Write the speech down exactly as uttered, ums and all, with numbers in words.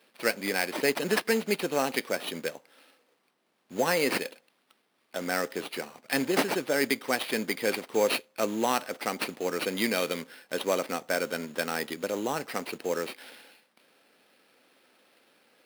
threaten the United States. And this brings me to the larger question, Bill. Why is it America's job? And this is a very big question because, of course, a lot of Trump supporters, and you know them as well, if not better than, than I do, but a lot of Trump supporters